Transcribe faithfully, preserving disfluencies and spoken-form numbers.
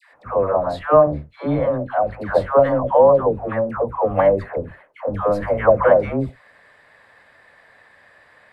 programación y en aplicaciones o documentos como Excel. Entonces ya por allí